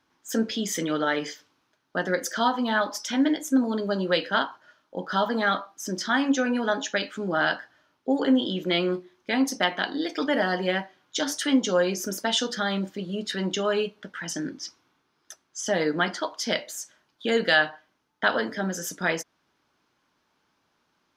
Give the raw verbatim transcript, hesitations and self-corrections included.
some peace in your life, whether it's carving out ten minutes in the morning when you wake up or carving out some time during your lunch break from work or in the evening, going to bed that little bit earlier just to enjoy some special time for you to enjoy the present. So my top tips, yoga, that won't come as a surprise.